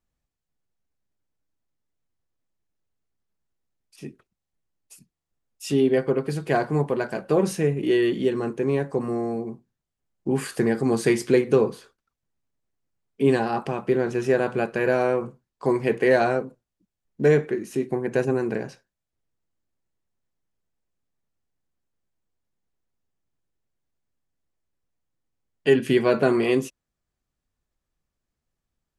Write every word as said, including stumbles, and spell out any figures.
Sí, sí, me acuerdo que eso quedaba como por la catorce y, y el man tenía como, uff, tenía como seis Play dos. Y nada, papi, no sé si la plata era con G T A, ve, pues, sí, con G T A San Andreas. El FIFA también, sí,